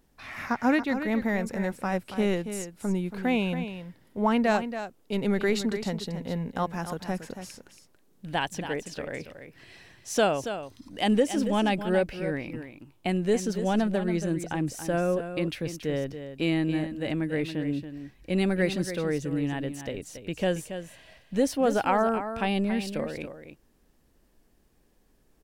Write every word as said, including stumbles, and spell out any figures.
how, how did your how grandparents did your and their five kids, kids from the Ukraine, from Ukraine wind, up wind up in immigration, in immigration detention, detention in El Paso, El Paso Texas? Texas? That's a, That's great, a story. great story. So, so, and this and is this one is I grew up hearing. hearing. And this and is this one of the reasons, reasons I'm so, so interested, interested in, in the immigration, immigration in immigration stories in the United, in the United States, States because, because this was, this was our, our pioneer, pioneer story. story.